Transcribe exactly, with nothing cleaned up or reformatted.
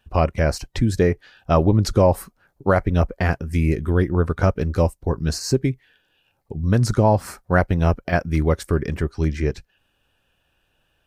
podcast Tuesday. Uh, women's golf wrapping up at the Great River Cup in Gulfport, Mississippi. Men's golf wrapping up at the Wexford Intercollegiate